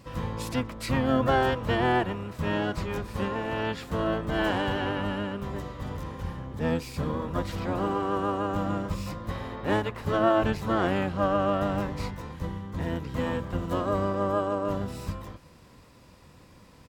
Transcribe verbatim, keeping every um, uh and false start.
Stick to my net and fail to fish for land. There's so much dross, and it clutters my heart, and yet the loss